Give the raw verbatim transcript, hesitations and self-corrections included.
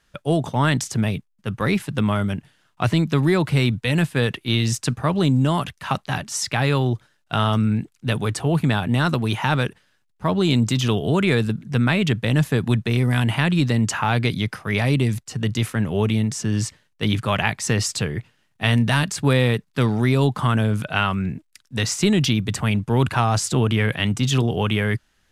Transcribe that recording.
all clients to meet the brief at the moment. I think the real key benefit is to probably not cut that scale um, that we're talking about. Now that we have it, probably in digital audio, the, the major benefit would be around how do you then target your creative to the different audiences that you've got access to. And that's where the real kind of um, the synergy between broadcast audio and digital audio